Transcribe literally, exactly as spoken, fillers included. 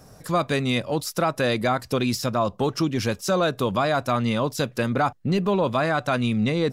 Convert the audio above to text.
Prekvapenie od stratéga, ktorý sa dal počuť, že celé to vajatanie od septembra nebolo vajataním nejed